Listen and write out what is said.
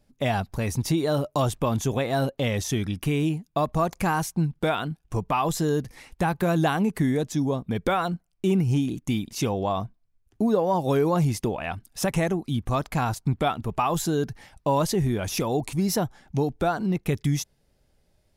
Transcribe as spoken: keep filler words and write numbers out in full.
er præsenteret og sponsoreret af Circle K og podcasten Børn på bagsædet, der gør lange køreture med børn en hel del sjovere. Udover røverhistorier, så kan du i podcasten Børn på bagsædet også høre sjove quizzer, hvor børnene kan dyste